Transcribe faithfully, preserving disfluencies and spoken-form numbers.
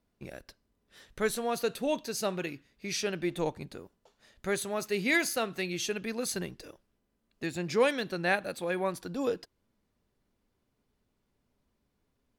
yet. Person wants to talk to somebody he shouldn't be talking to. Person wants to hear something he shouldn't be listening to. There's enjoyment in that, that's why he wants to do it.